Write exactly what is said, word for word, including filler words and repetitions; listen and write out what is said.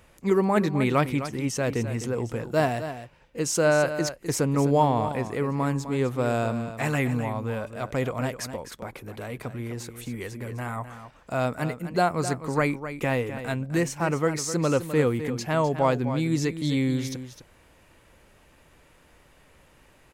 It reminded me, like he, he said in his little bit there, it's a it's, it's a noir. It, it reminds me of um, L A Noire. The, I played it on Xbox back in the day, a couple of years, a few years ago now, um, and it, that was a great game. And this had a very similar feel. You can tell by the music used.